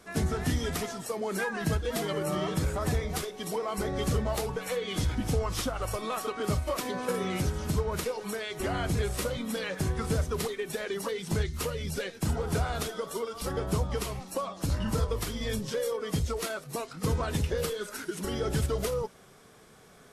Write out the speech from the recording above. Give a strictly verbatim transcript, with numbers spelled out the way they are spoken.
Things I did, wishing someone helped me, but they never did. I can't take it, will I make it to my older age? Before I'm shot up and locked up in a fucking cage. Lord help me, God me, save me, cause that's the way that daddy raised me crazy. You a die, nigga, pull the trigger, don't give a fuck. You rather be in jail than get your ass bucked. Nobody cares, it's me against the world.